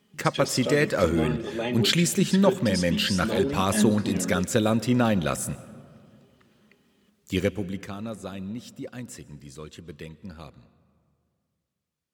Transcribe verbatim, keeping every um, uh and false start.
Kapazität erhöhen und schließlich noch mehr Menschen nach El Paso und ins ganze Land hineinlassen. Die Republikaner seien nicht die einzigen, die solche Bedenken haben.